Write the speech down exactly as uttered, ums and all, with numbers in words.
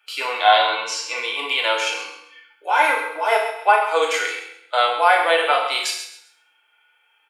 Keeling Islands in the Indian Ocean. Why, why, why poetry? Uh, why write about the... Ex